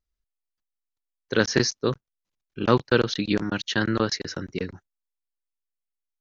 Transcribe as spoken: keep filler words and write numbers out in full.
Tras esto, Lautaro siguió marchando hacia Santiago.